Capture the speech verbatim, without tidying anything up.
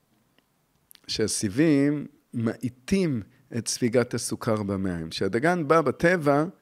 שהסיבים מאיטים את ספיגת הסוכר במים. כשהדגן בא בטבע,